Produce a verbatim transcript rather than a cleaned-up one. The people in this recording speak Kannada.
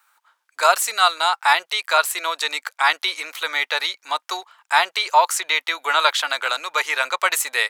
ಗಾರ್ಸಿನಾಲ್ನ ಆಂಟಿ-ಕಾರ್ಸಿನೋಜೆನಿಕ್, ಆಂಟಿ-ಇನ್ಫ್ಲಮೇಟರಿ ಮತ್ತು ಆಂಟಿ-ಆಕ್ಸಿಡೇಟಿವ್ ಗುಣಲಕ್ಷಣಗಳನ್ನು ಬಹಿರಂಗಪಡಿಸಿದೆ.